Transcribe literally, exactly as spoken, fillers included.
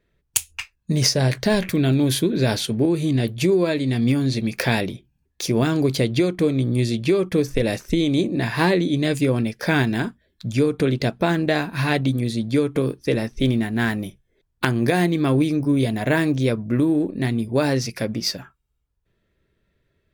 Ni saa tatu na nusu za asubuhi na jua lina mionzi mikali. Kiwango cha joto ni nyuzi joto thelathini na hali inavyoonekana joto litapanda hadi nyuzi joto thelathini na nane. Angani mawingu yana rangi ya bluu na ni wazi kabisa.